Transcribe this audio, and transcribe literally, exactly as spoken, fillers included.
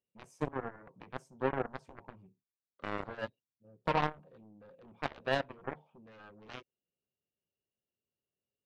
بيمثّلوا بيمثّل دور مصري وكوميدي. آآ طبعًا ال المحقق ده بيروح لولاية